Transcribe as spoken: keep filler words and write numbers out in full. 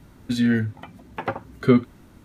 Here's your Coke